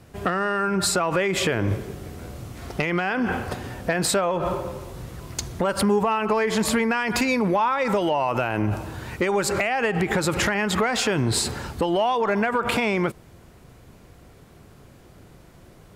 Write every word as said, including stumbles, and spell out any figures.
earn salvation. Amen? And so, let's move on. Galatians three nineteen. Why the law then? It was added because of transgressions. The law would have never came if